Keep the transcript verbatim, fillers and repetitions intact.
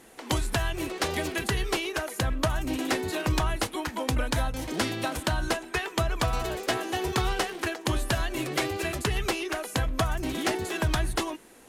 Bustani, cântă ce mi da să bani, e cel mai scump îmbrăcat. Uita stală de bărbat, talent mare de bustani, cântă ce mi da să bani, e cel mai scump.